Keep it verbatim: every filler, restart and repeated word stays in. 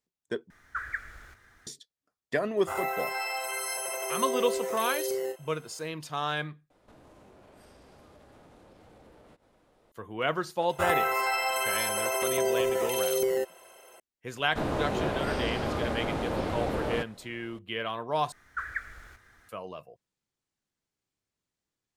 that done with football. I'm a little surprised, but at the same time, for whoever's fault that is, okay, and there's plenty of blame to go around, his lack of production at Notre Dame is going to make it difficult for him to get on a roster N F L level.